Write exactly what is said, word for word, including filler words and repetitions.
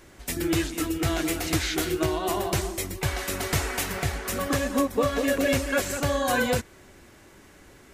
Между нами тишина, мы губами прикасаем.